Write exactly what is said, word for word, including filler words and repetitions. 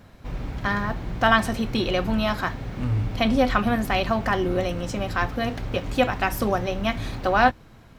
ตารางสถิติอะไรพวกนี้ค่ะแทนที่จะทำให้มันไซส์เท่ากันหรืออะไรอย่างงี้ใช่ไหมคะเพื่อเปรียบเทียบอัตราส่วนอะไรเงี้ยแต่ว่า